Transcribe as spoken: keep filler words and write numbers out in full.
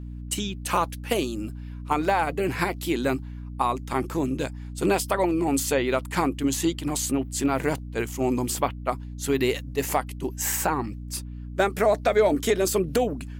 T. Tut Payne. Han lärde den här killen allt han kunde. Så nästa gång någon säger att countrymusiken har snott sina rötter från de svarta så är det de facto sant. Vem pratar vi om? Killen som dog